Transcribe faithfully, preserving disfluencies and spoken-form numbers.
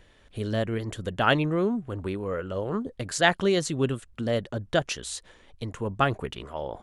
He led her into the dining room when we were alone, exactly as he would have led a duchess into a banqueting hall.